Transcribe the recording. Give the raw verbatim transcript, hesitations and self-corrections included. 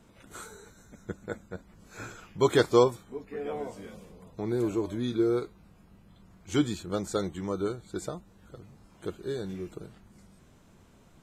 Boker Tov. On est aujourd'hui le jeudi vingt-cinq du mois de, c'est ça?